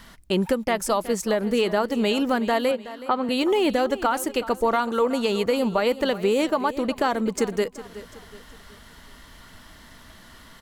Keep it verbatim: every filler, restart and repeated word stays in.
Income tax ஆபீஸ்ல இருந்து ஏதாவது மெயில் வந்தாலே அவங்க இன்னும் ஏதாவது காசு கேட்க போறாங்களோன்னு என் இதயம் பயத்துல வேகமா துடிக்க ஆரம்பிச்சிருது.